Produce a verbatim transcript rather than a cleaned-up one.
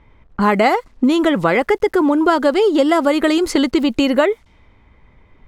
அட, நீங்கள் வழக்கத்துக்கு முன்பாகவே எல்லா வரிகளையும் செலுத்திவிட்டீர்கள்!